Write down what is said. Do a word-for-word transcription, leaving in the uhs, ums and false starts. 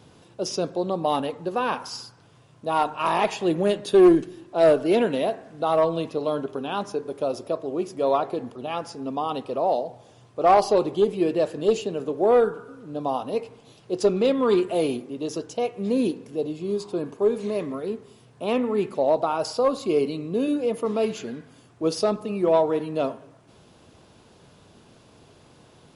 a simple mnemonic device. Now, I actually went to uh, the internet, not only to learn to pronounce it, because a couple of weeks ago I couldn't pronounce a mnemonic at all, but also to give you a definition of the word mnemonic. It's a memory aid. It is a technique that is used to improve memory and recall by associating new information with something you already know.